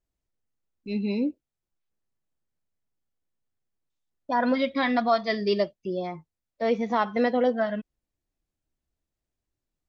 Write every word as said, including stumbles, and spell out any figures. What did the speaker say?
हम्म। यार मुझे ठंड बहुत जल्दी लगती है, तो इस हिसाब से मैं थोड़े गर्म।